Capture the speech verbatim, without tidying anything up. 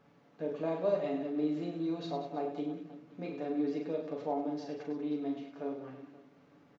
The clever and amazing use of lighting made the musical performance a truly magical one.